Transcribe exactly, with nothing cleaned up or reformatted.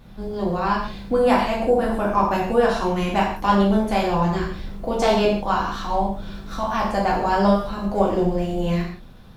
หรือว่ามึงอยากให้กูเป็นคนออกไปพูดกับเขาไหมแบบตอนนี้มึงใจร้อนอ่ะกูใจเย็นกว่าเขาเขาอาจจะแบบว่าลดความโกรธลงอะไรเงี้ย